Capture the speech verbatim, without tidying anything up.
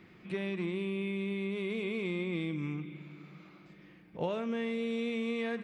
كريم ومن